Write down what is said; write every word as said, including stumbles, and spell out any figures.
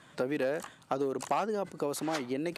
தவிர அது ஒரு பாதுகாப்பு கவசமாக என்னைக்கு